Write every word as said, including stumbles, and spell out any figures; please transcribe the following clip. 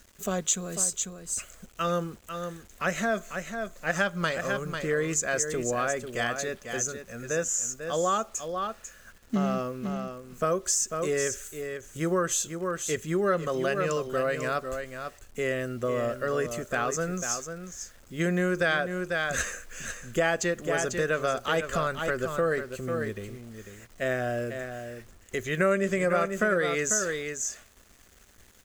choice. choice. Um, um, I have, I have, I have my I have own my theories, own as, theories to as to why Gadget, Gadget isn't in this, in this a lot, a lot. Um, um, folks, folks, if if you were you were if you were a millennial, were a millennial growing up growing up in the in early two thousands, you knew that you knew that Gadget, Gadget was a bit of an icon, icon for the furry, for the community. furry community. And, and if you know anything, you know about, anything furries, about furries.